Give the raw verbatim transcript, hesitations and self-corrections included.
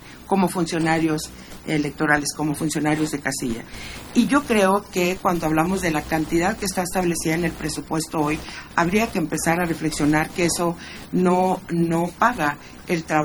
como funcionarios electorales, como funcionarios de casilla. Y yo creo que cuando hablamos de la cantidad que está establecida en el presupuesto hoy, habría que empezar a reflexionar que eso no, no paga el trabajo